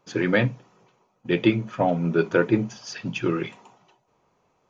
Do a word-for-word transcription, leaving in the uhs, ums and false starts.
Remain dating from the thirteenth century.